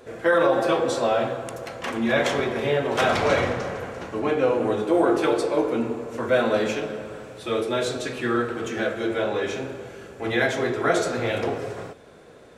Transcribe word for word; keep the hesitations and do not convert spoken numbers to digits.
A parallel tilt and slide, when you actuate the handle halfway, the window or the door tilts open for ventilation, so it's nice and secure, but you have good ventilation. When you actuate the rest of the handle,